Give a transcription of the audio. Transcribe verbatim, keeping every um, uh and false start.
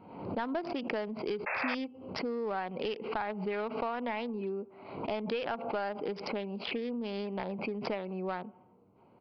Number sequence is T two one eight five zero four nine U and date of birth is twenty-three May nineteen seventy-one.